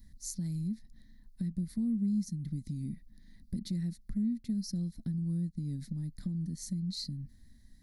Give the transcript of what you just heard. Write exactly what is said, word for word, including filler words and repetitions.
Slave, I before reasoned with you, but you have proved yourself unworthy of my condescension.